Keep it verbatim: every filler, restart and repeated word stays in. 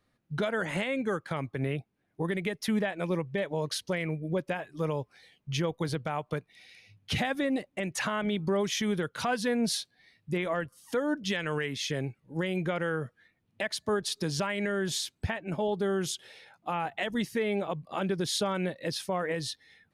Gutter Hanger Company. We're going to get to that in a little bit. We'll explain what that little joke was about. But Kevin and Tommy Brochu, they're cousins. They are third generation rain gutter experts, designers, patent holders, uh, everything uh, under the sun as far as